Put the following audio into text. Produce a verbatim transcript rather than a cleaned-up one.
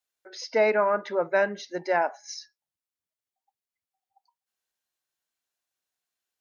stayed on to avenge the deaths.